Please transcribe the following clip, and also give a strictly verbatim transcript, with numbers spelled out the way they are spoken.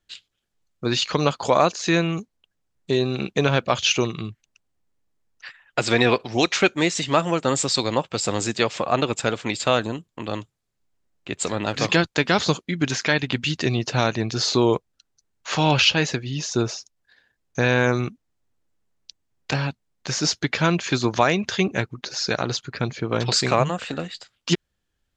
Also ich komme nach Kroatien in innerhalb acht Stunden. Also wenn ihr Roadtrip-mäßig machen wollt, dann ist das sogar noch besser. Dann seht ihr auch von- andere Teile von Italien und dann geht's dann Da, einfach. ga- da gab's noch übel das geile Gebiet in Italien. Das ist so, boah, scheiße, wie hieß das? Ähm, da, das ist bekannt für so Weintrinken. Ja gut, das ist ja alles bekannt für Weintrinken. Toskana vielleicht?